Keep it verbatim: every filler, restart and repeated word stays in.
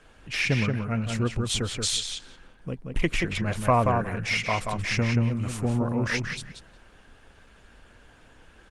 shimmered on its rippled surface, like like pictures my father had often shown me of the former oceans.